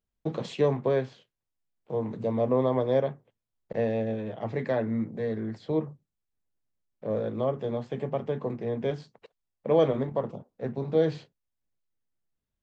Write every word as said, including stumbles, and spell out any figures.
educación, pues, por llamarlo de una manera, eh, África del, del Sur o del Norte, no sé qué parte del continente es, pero bueno, no importa. El punto es